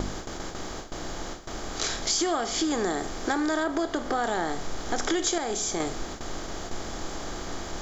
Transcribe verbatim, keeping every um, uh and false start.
Все, Афина, нам на работу пора. Отключайся.